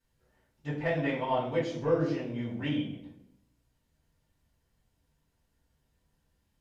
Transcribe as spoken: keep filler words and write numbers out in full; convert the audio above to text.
depending on which version you read.